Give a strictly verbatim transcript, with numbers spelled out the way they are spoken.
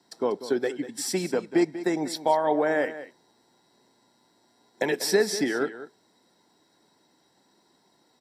scope so that you could see the big things far away. And it says here,